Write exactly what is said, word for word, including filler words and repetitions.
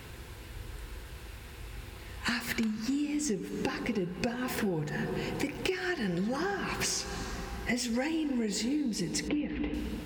After years of bucketed bathwater, the garden laughs as rain resumes its gift.